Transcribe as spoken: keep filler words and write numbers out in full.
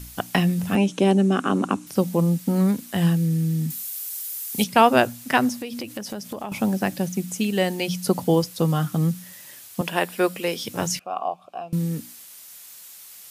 ähm, fange ich gerne mal an abzurunden. Ähm, ich glaube, ganz wichtig ist, was du auch schon gesagt hast, die Ziele nicht zu groß zu machen und halt wirklich, was ich auch ähm,